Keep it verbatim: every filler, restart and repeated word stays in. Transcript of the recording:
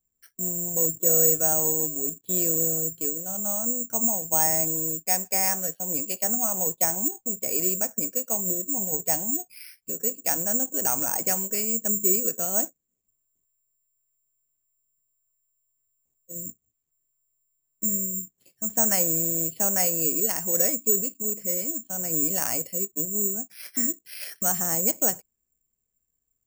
Ừm, bầu trời vào buổi chiều, ờ, kiểu, nó nó có màu vàng, cam cam, rồi xong những cái cánh hoa màu trắng nó chạy đi bắt những cái con bướm mà màu trắng á, kiểu, cái cảnh đó nó cứ đọng lại trong cái tâm trí của tớ ấy. Ừm. Ừm, xong sau này sau này nghĩ lại hồi đấy thì chưa biết vui thế, sau này nghĩ lại thấy cũng vui quá. Mà hài nhất là